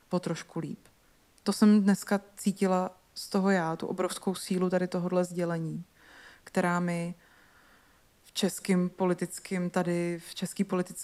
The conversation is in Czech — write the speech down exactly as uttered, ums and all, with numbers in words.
o trošku líp. To jsem dneska cítila z toho já, tu obrovskou sílu tady tohohle sdělení, která mi v českém politickém, tady v české politické